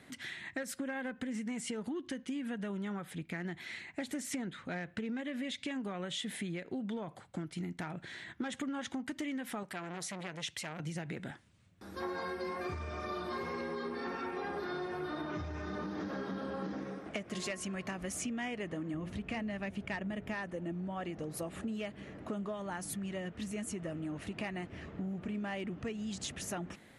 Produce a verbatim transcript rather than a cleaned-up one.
assegurar a presidência rotativa da União Africana, esta sendo a primeira vez que Angola chefia o bloco continental. Mais por nós com Catarina Falcão, a nossa enviada especial a Addis Abeba. A trigésima oitava Cimeira da União Africana vai ficar marcada na memória da lusofonia, com Angola a assumir a presidência da União Africana, o primeiro país de expressão